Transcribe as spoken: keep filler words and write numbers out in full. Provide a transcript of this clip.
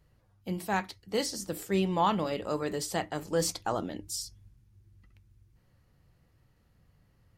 In fact, this is the free monoid over the set of list elements.